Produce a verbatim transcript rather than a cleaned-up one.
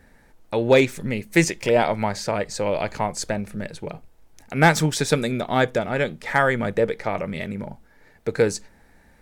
away from me, physically out of my sight, so I can't spend from it as well. And that's also something that I've done. I don't carry my debit card on me anymore because